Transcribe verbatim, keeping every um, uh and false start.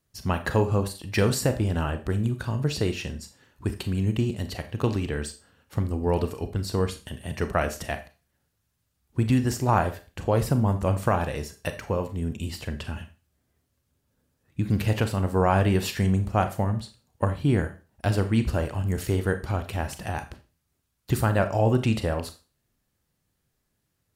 My co-host Joe Seppi and I bring you conversations with community and technical leaders from the world of open source and enterprise tech. We do this live twice a month on Fridays at twelve noon Eastern Time. You can catch us on a variety of streaming platforms or hear as a replay on your favorite podcast app. To find out all the details,